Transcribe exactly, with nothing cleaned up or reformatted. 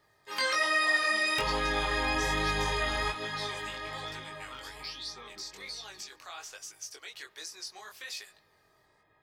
It streamlines your processes to make your business more efficient.